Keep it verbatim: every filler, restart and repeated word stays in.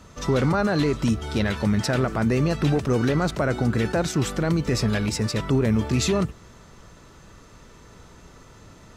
Su hermana Leti, quien al comenzar la pandemia tuvo problemas para concretar sus trámites en la licenciatura en nutrición,